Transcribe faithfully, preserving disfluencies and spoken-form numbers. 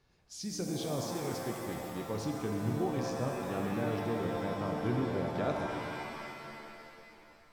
Si cet échéancier est respecté, il est possible que les nouveaux résidents y emménagent dès le printemps deux mille vingt-quatre